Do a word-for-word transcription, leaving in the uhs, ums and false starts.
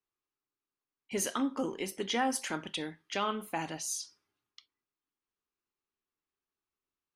His uncle is the jazz trumpeter Jon Faddis.